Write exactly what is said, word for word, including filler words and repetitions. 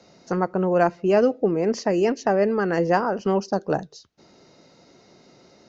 Els de mecanografia documents seguien sabent manejar els nous teclats.